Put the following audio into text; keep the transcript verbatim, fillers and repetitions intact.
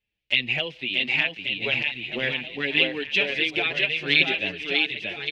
and healthy and happy, and when, where, where they were just as God created them.